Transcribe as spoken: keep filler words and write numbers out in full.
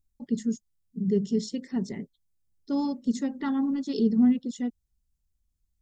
কিছু দেখে শেখা যায়। তো কিছু একটা আমার মনে হয় যে এই ধরনের কিছু